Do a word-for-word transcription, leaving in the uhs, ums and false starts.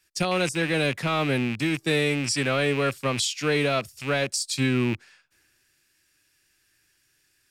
telling us they're going to come and do things, you know, anywhere from straight up threats to